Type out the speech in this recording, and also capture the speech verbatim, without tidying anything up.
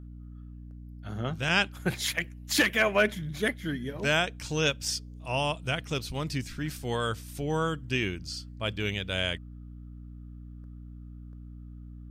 Uh-huh. That check check out my trajectory, yo. That clips all that clips one, two, three, four, four dudes by doing it diagonal.